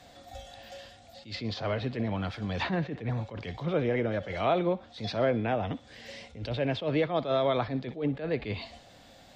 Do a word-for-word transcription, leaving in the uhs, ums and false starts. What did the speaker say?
Y sin saber si teníamos una enfermedad, si teníamos cualquier cosa, si alguien había pegado algo, sin saber nada, ¿no? Entonces en esos días cuando te daba la gente cuenta de que